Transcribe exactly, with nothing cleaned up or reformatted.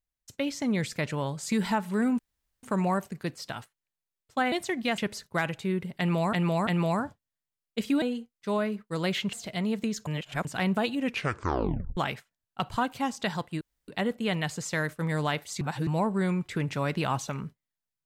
space in your schedule so you have room for more of the good stuff. Play, answered yes, chips, gratitude, and more, and more, and more. If you enjoy relationships to any of these questions, I invite you to check out Life, a podcast to help you edit the unnecessary from your life so you have more room to enjoy the awesome.